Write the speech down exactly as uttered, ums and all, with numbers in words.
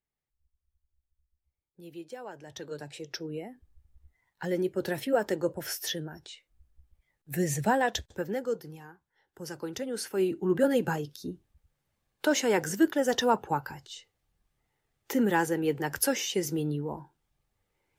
Nie wiedziała, dlaczego tak się czuje, ale nie potrafiła tego powstrzymać. Wyzwalacz pewnego dnia, po zakończeniu swojej ulubionej bajki, Tosia jak zwykle zaczęła płakać. Tym razem jednak coś się zmieniło.